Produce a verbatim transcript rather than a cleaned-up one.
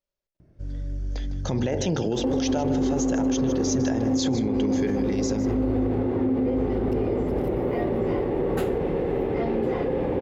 Komplett in Großbuchstaben verfasste Abschnitte sind eine Zumutung für den Leser.